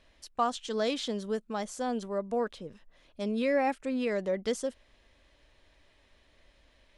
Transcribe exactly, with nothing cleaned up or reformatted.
expostulations with my sons were abortive, and year after year their disappointment